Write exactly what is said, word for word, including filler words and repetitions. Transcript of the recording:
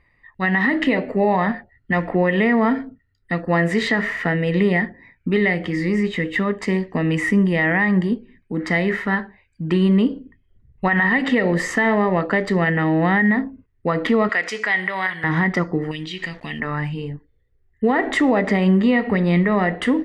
Wana haki ya kuoa na kuolewa na kuanzisha familia bila ya kizuizi chochote kwa misingi ya rangi, utaifa, dini. Wana haki ya usawa wakati wanaoana, wakiwa katika ndoa na hata kuvunjika kwa ndoa hiyo. Watu wataingia kwenye ndoa tu